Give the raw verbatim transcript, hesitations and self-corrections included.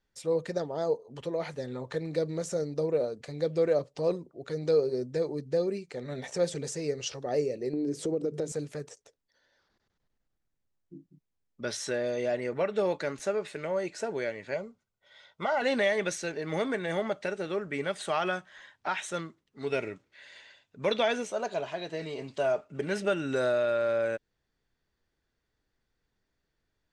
بس هو كده معاه بطولة واحدة، يعني لو كان جاب مثلا دوري، كان جاب دوري أبطال وكان دو... دو... والدوري كان هنحسبها ثلاثية مش رباعية، لأن السوبر ده بتاع السنة اللي فاتت. بس آه، يعني برضه هو كان سبب في ان هو يكسبه، يعني فاهم. ما علينا يعني، بس المهم ان هما التلاتة دول بينافسوا على احسن مدرب. برضو عايز اسألك على حاجة تاني. انت بالنسبة